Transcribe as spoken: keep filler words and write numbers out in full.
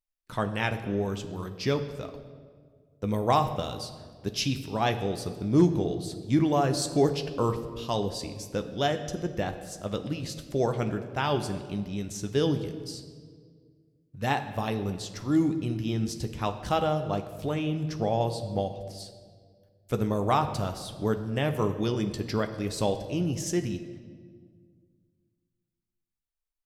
Carnatic wars were a joke, though. The Marathas, the chief rivals of the Mughals, utilized scorched earth policies that led to the deaths of at least four hundred thousand Indian civilians. That violence drew Indians to Calcutta like flame draws moths. For the Marathas were never willing to directly assault any city